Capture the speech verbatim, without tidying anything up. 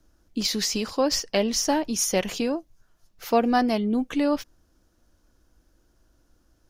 y sus hijos Elsa y Sergio forman el núcleo